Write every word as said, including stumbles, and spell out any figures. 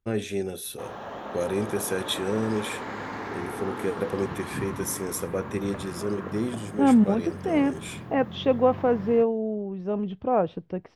Imagina só, quarenta e sete anos, ele falou que era para me ter feito assim essa bateria de exame desde os Há meus muito quarenta tempo. anos. É, tu chegou a fazer o exame de próstata, que